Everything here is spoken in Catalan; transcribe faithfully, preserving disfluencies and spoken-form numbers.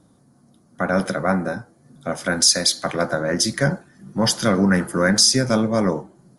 Per altra banda, el francès parlat a Bèlgica mostra alguna influència del való.